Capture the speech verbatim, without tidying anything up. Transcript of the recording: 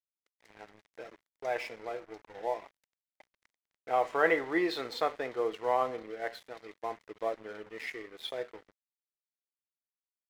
and that flashing light will go off. Now, if for any reason something goes wrong and you accidentally bump the button or initiate a cycle,